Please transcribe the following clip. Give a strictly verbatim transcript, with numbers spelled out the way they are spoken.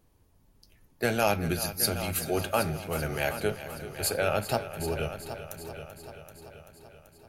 Der Ladenbesitzer lief rot an, weil er merkte, dass er ertappt wurde.